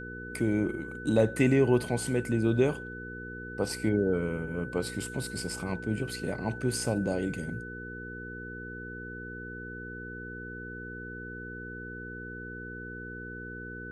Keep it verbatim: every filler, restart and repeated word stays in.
que la télé retransmette les odeurs, parce que, euh, parce que je pense que ça serait un peu dur, parce qu'il est un peu sale, Daryl, quand même.